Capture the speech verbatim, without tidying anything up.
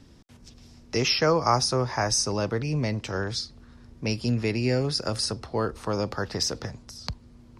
This show also has celebrity mentors making videos of support for the participants.